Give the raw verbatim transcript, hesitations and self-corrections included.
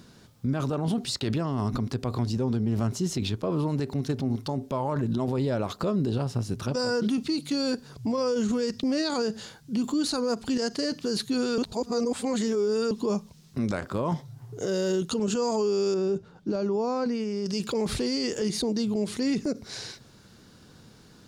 Maire d'Alençon, puis ce qui est bien, hein, comme tu n'es pas candidat en deux mille vingt-six, c'est que j'ai pas besoin de décompter ton temps de parole et de l'envoyer à l'Arcom. Déjà, ça, c'est très bah, pratique. Depuis que moi, je voulais être maire, du coup, ça m'a pris la tête parce que trente un enfants, j'ai euh, quoi. D'accord. Euh, comme genre, euh, la loi, les, les pamphlets, ils sont dégonflés.